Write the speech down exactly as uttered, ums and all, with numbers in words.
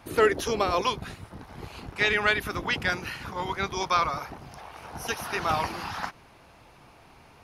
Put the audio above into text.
thirty-two mile loop, getting ready for the weekend where we're gonna do about a sixty mile loop.